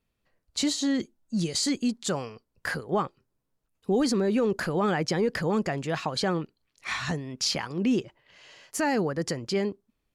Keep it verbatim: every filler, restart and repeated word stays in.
其实也是一种渴望。我为什么用渴望来讲？因为渴望感觉好像很强烈。在我的诊间